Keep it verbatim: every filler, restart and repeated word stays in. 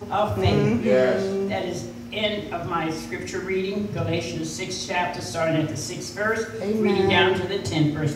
of faith. Yes. That is end of my scripture reading, Galatians sixth chapter, starting at the sixth verse, Amen. Reading down to the tenth verse.